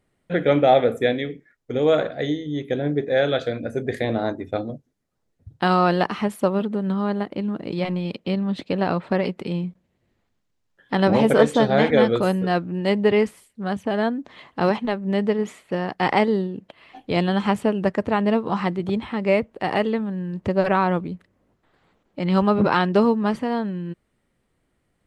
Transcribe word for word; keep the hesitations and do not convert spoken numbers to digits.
الكلام ده عبث يعني، واللي هو اي كلام بيتقال عشان اسد خانه عندي، فاهمه؟ اه لا، حاسة برضو ان هو لا، إيه الم... يعني ايه المشكلة او فرقت ايه؟ انا ما هو ما بحس فرقتش اصلا ان حاجه احنا بس. كنا بندرس مثلا، او احنا بندرس اقل. يعني انا حاسة الدكاترة عندنا بيبقوا محددين حاجات اقل من تجارة عربي. يعني هما بيبقى عندهم مثلا